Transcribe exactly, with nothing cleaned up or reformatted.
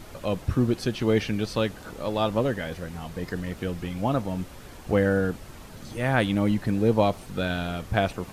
a prove-it situation, just like a lot of other guys right now, Baker Mayfield being one of them, where, yeah, you know, you can live off the past performance